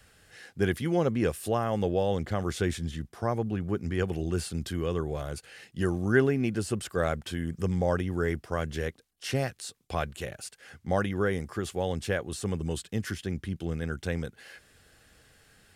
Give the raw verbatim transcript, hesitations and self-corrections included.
that if you want to be a fly on the wall in conversations you probably wouldn't be able to listen to otherwise, you really need to subscribe to the Marty Ray Project Chats podcast. Marty Ray and Chris Wallen chat with some of the most interesting people in entertainment.